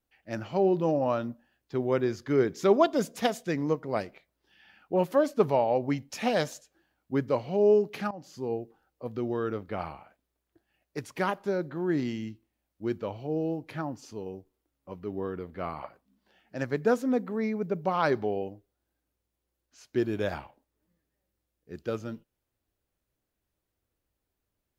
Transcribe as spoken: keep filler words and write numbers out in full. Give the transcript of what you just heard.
and hold on to what is good. So what does testing look like? Well, first of all, we test with the whole counsel of the Word of God. It's got to agree with the whole counsel of the Word of God. And if it doesn't agree with the Bible, spit it out. It doesn't